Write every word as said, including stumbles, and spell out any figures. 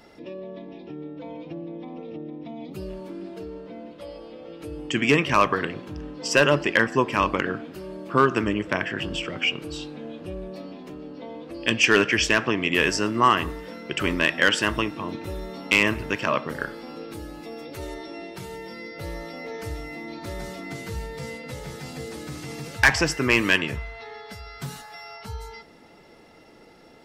To begin calibrating, set up the airflow calibrator per the manufacturer's instructions. Ensure that your sampling media is in line between the air sampling pump and the calibrator. Access the main menu.